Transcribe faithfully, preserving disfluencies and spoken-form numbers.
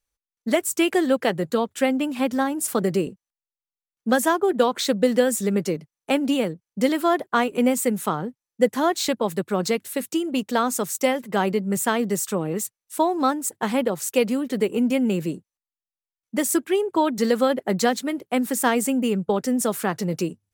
Let's take a look at the top trending headlines for the day. Mazago Dock Shipbuilders Limited, M D L, delivered I N S Imphal, the third ship of the Project fifteen B class of stealth-guided missile destroyers, four months ahead of schedule to the Indian Navy. The Supreme Court delivered a judgment emphasizing the importance of fraternity,